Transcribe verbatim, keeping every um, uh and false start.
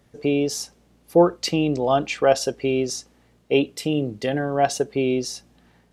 recipes, fourteen lunch recipes, eighteen dinner recipes,